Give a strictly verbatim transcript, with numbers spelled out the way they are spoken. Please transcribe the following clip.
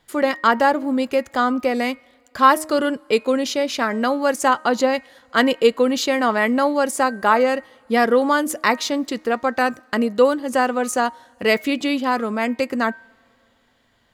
फुडें आदार भुमिकेंत काम केलें, खास करून एकुणशे शाण्णव वर्सा अजय आनी एकुणशे णव्याण्णव वर्सा गायर ह्या रोमान्स ऍक्शन चित्रपटांत आनी दोन हजार वर्सा रेफ्युजी ह्या रोमँटीक नाटकांत.